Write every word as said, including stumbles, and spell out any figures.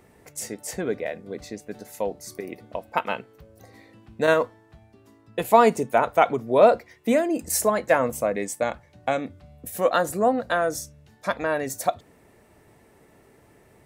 to two again, which is the default speed of Pac-Man. Now, if I did that, that would work. The only slight downside is that um, for as long as Pac-Man is touch